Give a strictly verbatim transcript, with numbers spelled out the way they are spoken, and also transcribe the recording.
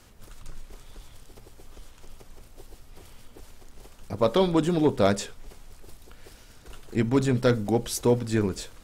А потом будем лутать. И будем так гоп-стоп делать.